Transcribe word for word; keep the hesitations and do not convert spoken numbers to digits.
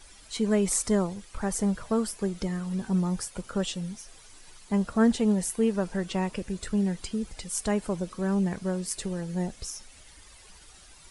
She lay still, pressing closely down amongst the cushions, and clenching the sleeve of her jacket between her teeth to stifle the groan that rose to her lips.